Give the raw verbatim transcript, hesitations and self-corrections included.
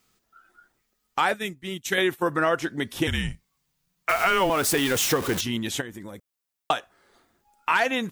I think being traded for Benardrick McKinney, I don't want to say, you know, stroke of genius or anything like that, but I didn't